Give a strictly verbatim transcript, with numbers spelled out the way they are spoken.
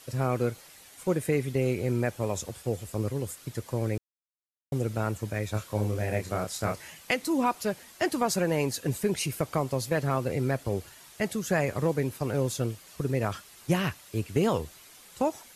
wethouder voor de V V D in Meppel als opvolger van de Rolf Pieter Koning andere baan voorbij zag komen bij Rijkswaterstaat. En toen hapte en toen was er ineens een functie vakant als wethouder in Meppel. En toen zei Robin van Ulsen, goedemiddag, ja, ik wil. Toch?